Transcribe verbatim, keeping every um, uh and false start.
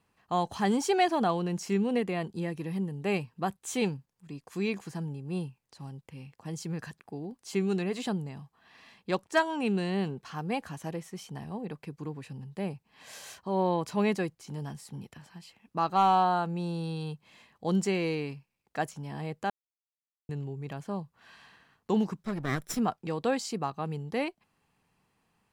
어, 관심에서 나오는 질문에 대한 이야기를 했는데 마침 우리 구일구삼 님이 저한테 관심을 갖고 질문을 해주셨네요. 역장님은 밤에 가사를 쓰시나요? 이렇게 물어보셨는데 어, 정해져 있지는 않습니다. 사실 마감이 언제까지냐에 따라 있는 몸이라서 너무 급하게 마침 여덟 시 마감인데